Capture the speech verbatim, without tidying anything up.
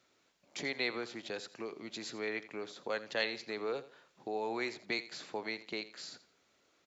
three neighbors which is close, which is very close. One Chinese neighbor who always bakes for me cakes.